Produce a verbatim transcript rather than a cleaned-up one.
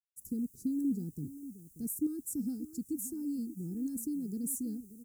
स्वास्थ्यं क्षीणं जातम्। तस्मात् सः चिकित्सायै वाराणसीनगरस्य